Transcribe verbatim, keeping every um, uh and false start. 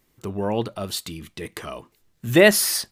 The World of Steve Ditko. This